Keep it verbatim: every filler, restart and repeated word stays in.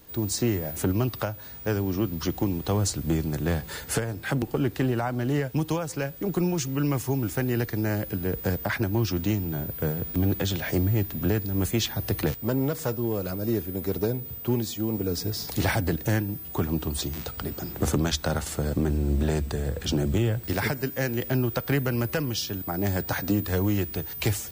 تونسية في المنطقة، هذا وجود باش يكون متواصل بإذن الله. فنحب نقول لك اللي العملية متواصلة، يمكن مش بالمفهوم الفني، لكن احنا موجودين من أجل حماية بلادنا، ما فيش حتى كلام. من نفذوا العملية في بنكردان تونسيون بالأساس؟ إلى حد الآن كلهم تونسيين تقريبا، ما فماش طرف من بلاد أجنبية إلى حد الآن، لأنه تقريبا ما تمش معناها تحديد هوية كيف